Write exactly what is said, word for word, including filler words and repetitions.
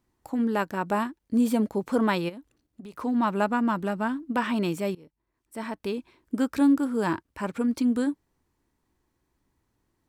खमला गाबआ निजोमखौ फोरमायो, बिखौ माब्लाबा माब्लाबा बाहायनाय जायो, जाहाते गोख्रों गोहोआ फारफ्रोमथिंबो